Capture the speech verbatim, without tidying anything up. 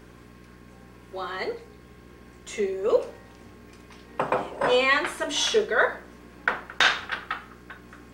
One, two, and some sugar.